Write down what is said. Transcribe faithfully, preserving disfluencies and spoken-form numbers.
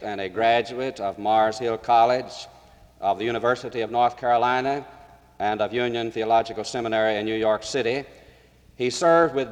and a graduate of Mars Hill College, of the University of North Carolina, and of Union Theological Seminary in New York City. He served with